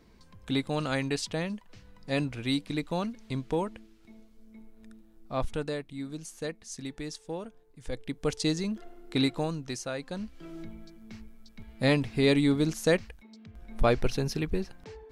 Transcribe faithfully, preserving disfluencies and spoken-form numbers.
click on I understand and re-click on import. After that you will set slippage for effective purchasing. Click on this icon and here you will set five percent slippage.